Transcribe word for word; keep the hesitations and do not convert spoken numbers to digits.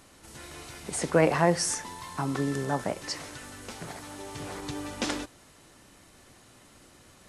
It's a great house and we love it.